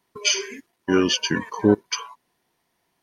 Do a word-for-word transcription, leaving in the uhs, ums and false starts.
Is to court.